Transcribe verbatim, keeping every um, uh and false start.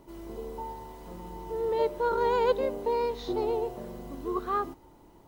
Mais près du péché, vous rappelez